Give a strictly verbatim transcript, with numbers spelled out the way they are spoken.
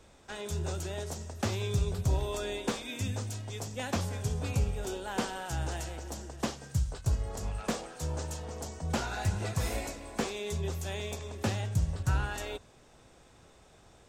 I'm the best thing for you. You've got to realize I can make anything that I